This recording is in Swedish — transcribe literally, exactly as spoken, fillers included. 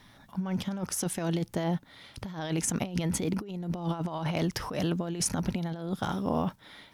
Och man kan också få lite, det här är liksom egen tid, gå in och bara vara helt själv och lyssna på dina lurar och